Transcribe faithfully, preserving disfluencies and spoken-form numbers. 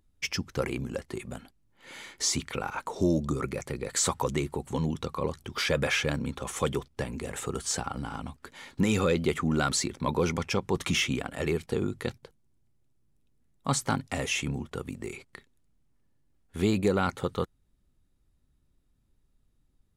s csukta rémületében. Sziklák, hógörgetegek, szakadékok vonultak alattuk sebesen, mintha fagyott tenger fölött szállnának. Néha egy-egy hullámszírt magasba csapott, kis híján elérte őket, aztán elsimult a vidék. Vége láthatatlan,